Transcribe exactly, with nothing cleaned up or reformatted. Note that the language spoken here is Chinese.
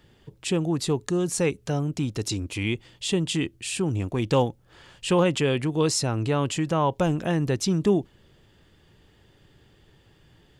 证物就搁在当地的警局，甚至数年未动。受害者如果想要知道办案的进度，